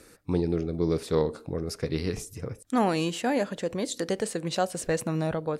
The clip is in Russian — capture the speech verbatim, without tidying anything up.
Мне нужно было все как можно скорее сделать. Ну, и еще я хочу отметить, что ты это совмещал со своей основной работой.